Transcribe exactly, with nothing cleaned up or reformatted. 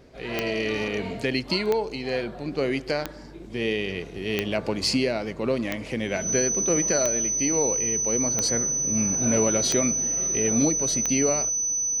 Eh, delictivo y desde el punto de vista de eh, la policía de Colonia en general. Desde el punto de vista delictivo eh, podemos hacer un, una evaluación eh, muy positiva.